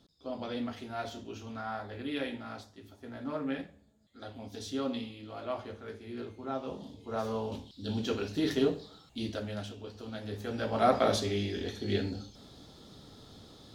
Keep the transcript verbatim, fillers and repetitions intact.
Como podéis imaginar, supuso una alegría y una satisfacción enorme la concesión y los elogios que ha recibido el jurado, un jurado de mucho prestigio, y también ha supuesto una inyección de moral para seguir escribiendo.